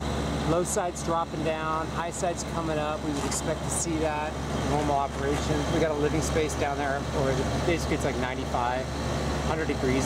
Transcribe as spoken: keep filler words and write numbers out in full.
Low side's dropping down, high side's coming up. We would expect to see that in normal operations. We got a living space down there, or basically it's like ninety-five, one hundred degrees.